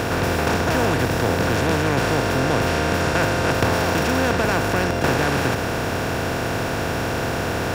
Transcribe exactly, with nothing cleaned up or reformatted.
I don't like a talk, because those don't talk too much. Did you hear about our friend, the guy with the